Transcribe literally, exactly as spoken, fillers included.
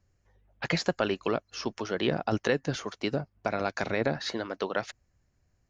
Aquesta pel·lícula suposaria el tret de sortida per a la carrera cinematogràfica.